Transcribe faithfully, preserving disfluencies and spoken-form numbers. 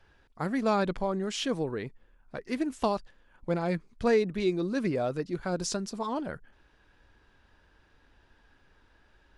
I relied upon your chivalry. I even thought, when I played being Olivia, that you had a sense of honor.